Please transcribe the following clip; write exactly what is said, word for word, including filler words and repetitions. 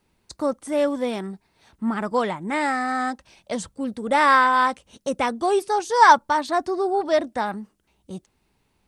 zeuden, margolanak, eskulturak, eta goiz osoa pasatu dugu bertan.